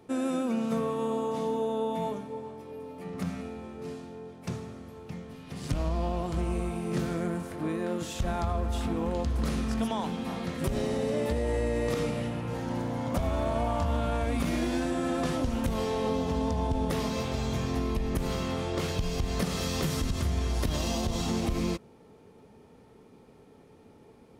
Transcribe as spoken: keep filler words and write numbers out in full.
Lord, all the earth will shout your praise. Come on. Great are you, Lord. All the